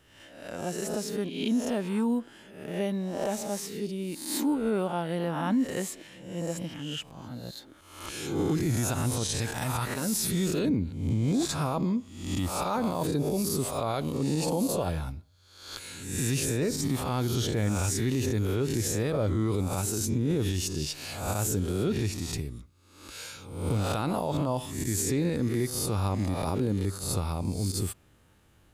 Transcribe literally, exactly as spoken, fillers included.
Was ist das für ein Interview, wenn das, was für die Zuhörer relevant ist, wenn das nicht angesprochen wird? Und in dieser Antwort steckt einfach ganz viel drin. Mut haben, die Fragen auf den Punkt zu fragen und nicht rumzueiern. Sich selbst die Frage zu stellen, was will ich denn wirklich selber hören, was ist mir wichtig, was sind wirklich die Themen. Und dann auch noch die Szene im Blick zu haben, die Bubble im Blick zu haben, um zu